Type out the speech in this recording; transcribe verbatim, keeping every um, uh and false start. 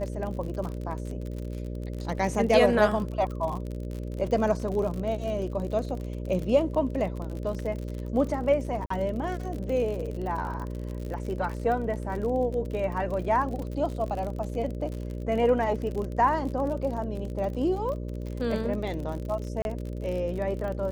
hacérsela un poquito más fácil. Acá en Santiago Entiendo. es muy complejo. El tema de los seguros médicos y todo eso es bien complejo. Entonces, muchas veces, además de la, la situación de salud, que es algo ya angustioso para los pacientes, tener una dificultad en todo lo que es administrativo mm. es tremendo. Entonces, eh, yo ahí trato